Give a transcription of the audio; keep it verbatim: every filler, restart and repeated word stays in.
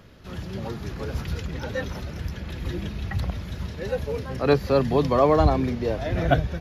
अरे सर बहुत बड़ा बड़ा नाम लिख दिया।